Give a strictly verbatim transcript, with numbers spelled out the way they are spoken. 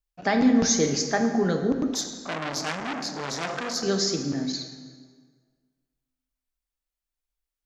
Pertanyen ocells tan coneguts com els ànecs, les oques i els cignes.